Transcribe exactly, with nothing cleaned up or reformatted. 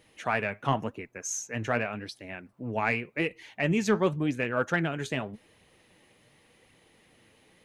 try to complicate this and try to understand why it, and these are both movies that are trying to understand